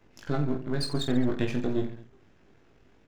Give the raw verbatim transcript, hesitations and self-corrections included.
Kelang West Coast Ferry Road Tanjong Pagar